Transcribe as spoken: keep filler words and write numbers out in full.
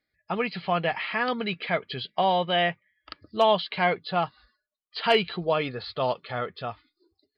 and we need to find out how many characters are there. Last character, take away the start character.